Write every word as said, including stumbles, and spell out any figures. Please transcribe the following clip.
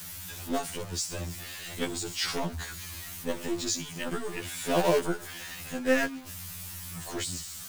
left on this thing. It was a trunk that they just eaten everywhere. It fell over, and then, of course,